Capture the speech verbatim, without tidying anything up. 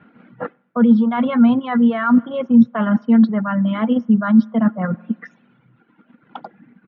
Originàriament hi havia àmplies instal·lacions de balnearis i banys terapèutics.